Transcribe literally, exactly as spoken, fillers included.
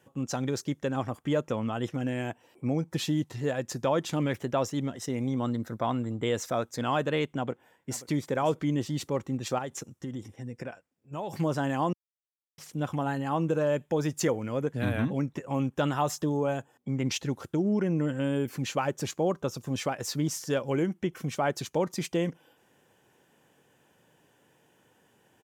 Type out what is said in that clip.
und sagen, es gibt dann auch noch Biathlon, weil ich meine, im Unterschied äh, zu Deutschland möchte das immer, ich sehe niemanden im Verband in D S V zu nahe treten, aber ist aber natürlich der alpine Skisport in der Schweiz natürlich eine, nochmals eine andere, nochmal eine andere Position, oder? Ja, ja. Und, und dann hast du äh, in den Strukturen äh, vom Schweizer Sport, also vom Schwe- Swiss Olympic, vom Schweizer Sportsystem,